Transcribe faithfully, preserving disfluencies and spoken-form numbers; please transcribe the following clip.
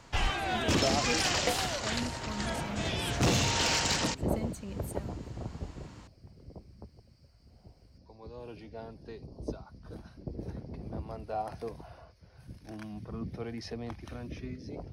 presenting itself. Pomodoro gigante Zac, che mi ha mandato un produttore di sementi francesi.